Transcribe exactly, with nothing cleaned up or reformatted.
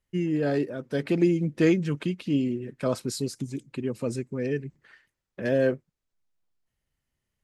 E aí, até que ele entende o que, que aquelas pessoas quisi- queriam fazer com ele. É,